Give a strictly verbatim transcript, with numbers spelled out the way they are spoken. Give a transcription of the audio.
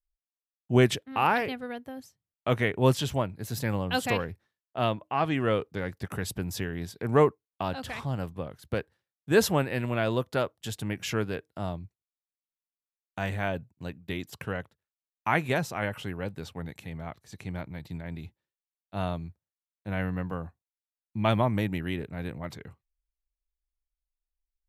which mm, I... I've never read those. Okay, well, it's just one. It's a standalone okay. story. Um, Avi wrote the, like the Crispin series and wrote a okay. ton of books. But this one, and when I looked up just to make sure that um, I had like dates correct, I guess I actually read this when it came out because it came out in nineteen ninety. Um, and I remember my mom made me read it and I didn't want to.